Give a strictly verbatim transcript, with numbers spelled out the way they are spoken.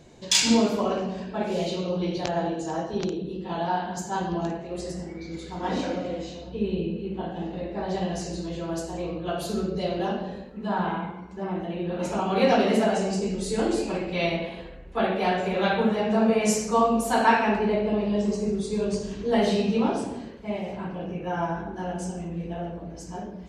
molt fort perquè hi hagi un oblit generalitzat i que ara estan molt actius i estan més que mai. I per tant crec que les generacions més joves tenim l'absolut deure de mantenir aquesta memòria també des de les institucions, perquè el que recordem també és com s'ataquen directament les institucions legítimes a partir de l'ensenyament militar del cop d'estat.